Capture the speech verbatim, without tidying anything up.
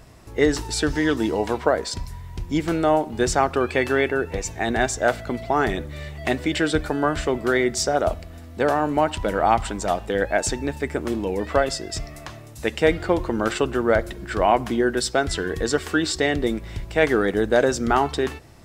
is severely overpriced, even though this outdoor kegerator is N S F compliant and features a commercial grade setup. There are much better options out there at significantly lower prices. The KegCo Commercial Direct Draw Beer Dispenser is a freestanding kegerator that is mounted